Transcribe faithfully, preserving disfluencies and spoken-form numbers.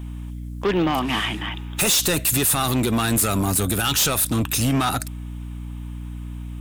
Guten Morgen, Herr Heinlein. Hashtag Wir fahren gemeinsam, also Gewerkschaften und Klimaaktivisten